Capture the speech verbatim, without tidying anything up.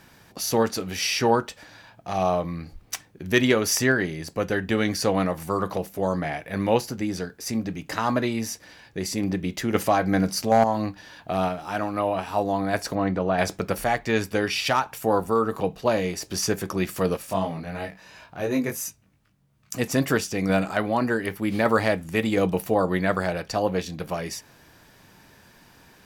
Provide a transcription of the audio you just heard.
sorts of short um, video series, but they're doing so in a vertical format. And most of these are seem to be comedies. They seem to be two to five minutes long. Uh, I don't know how long that's going to last, but the fact is they're shot for vertical play specifically for the phone. And I, I think it's it's interesting that I wonder if we never had video before, we never had a television device,